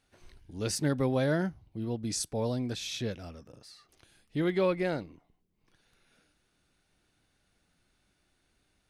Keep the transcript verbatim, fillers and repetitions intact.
Listener beware, we will be spoiling the shit out of this. Here we go again.